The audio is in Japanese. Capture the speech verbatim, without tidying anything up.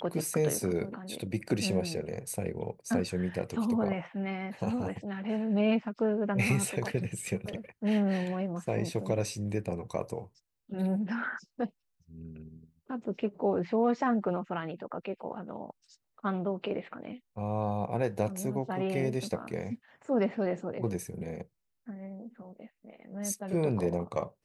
ゴシックセンクというかそういうス、感ちょっとじ。びっくりうしましたよん。ね。最後、最あ、初見た時とそうか。ですね。そうですね。あれ、名作だ名なとか作つですよね。くづく、うん、思います、最本初当かに。ら死んでたのかと。うん。うん。あと結構、ショーシャンクの空にとか結構あの、感動系ですかね。ああ、あれ、あ脱のあた獄系でしたっりとか、けそうです、そうです、そうでそうです。すよね。はい、そうですね。のやスプーンたりとかは、でなんか